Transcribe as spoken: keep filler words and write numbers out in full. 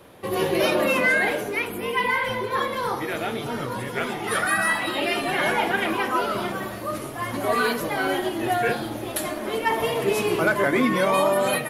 Mira, Dani, Dani, mira. Hola, cariño.